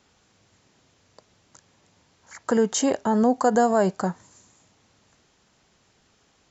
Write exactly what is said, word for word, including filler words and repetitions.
включи а ну ка давай ка